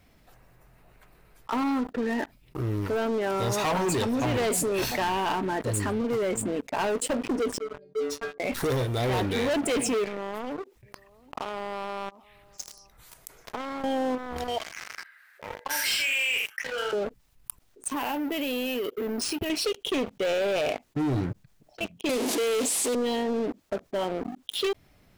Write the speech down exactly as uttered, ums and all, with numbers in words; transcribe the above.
아 그래? 음, 그러면 사물이야, 사물이라 했으니까 아 맞아 음. 사물이라 했으니까 아유 첫 번째 질문 자, 두 번째 질문 어, 어 혹시 그 사람들이 음식을 시킬 때 음. 시킬 때 쓰는 어떤 키